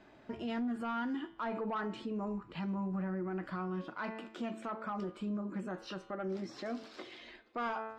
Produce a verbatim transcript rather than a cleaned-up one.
Amazon. I go on Temu, Temu, whatever you want to call it. I can't stop calling it Temu because that's just what I'm used to. But